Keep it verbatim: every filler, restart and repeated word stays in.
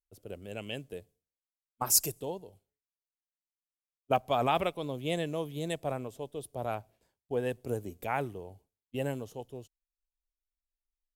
es primeramente, más que todo. La palabra cuando viene, no viene para nosotros para poder predicarlo, viene a nosotros